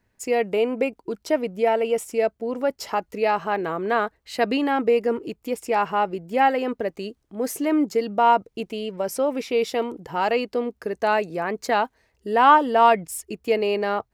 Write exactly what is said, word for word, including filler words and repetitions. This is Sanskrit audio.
स्य डेन्बिग् उच्चविद्यालयस्य पूर्वछात्र्याः नाम्ना शबीना बेगम् इत्यस्याः विद्यालयं प्रति मुस्लिम् जिल्बाब् इति वसोविशेषं धारयितुं कृता याच्ञा ला लॉर्ड्स् इत्यनेन